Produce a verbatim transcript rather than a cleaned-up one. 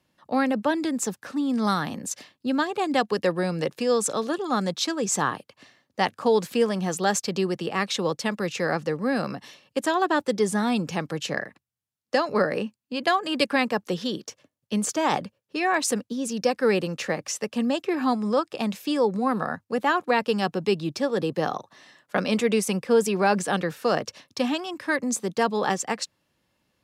or an abundance of clean lines, you might end up with a room that feels a little on the chilly side. That cold feeling has less to do with the actual temperature of the room. It's all about the design temperature. Don't worry, you don't need to crank up the heat. Instead, here are some easy decorating tricks that can make your home look and feel warmer without racking up a big utility bill. From introducing cozy rugs underfoot to hanging curtains that double as extra